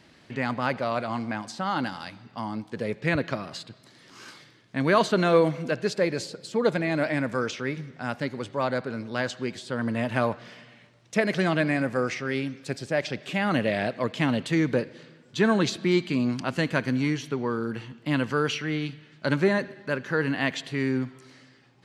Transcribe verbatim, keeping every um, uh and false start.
down by God on Mount Sinai on the day of Pentecost. And we also know that this date is sort of an anniversary. I think it was brought up in last week's sermonette how technically on an anniversary, since it's actually counted at or counted to, but generally speaking, I think I can use the word anniversary, an event that occurred in Acts two